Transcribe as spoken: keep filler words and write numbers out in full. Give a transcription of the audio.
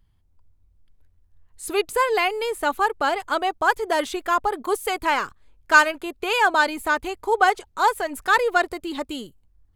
સ્વિટ્ઝર્લેન્ડની સફર પર અમે પથદર્શિકા પર ગુસ્સે થયા કારણ કે તે અમારી સાથે ખૂબ જ અસંસ્કારી વર્તતી હતી.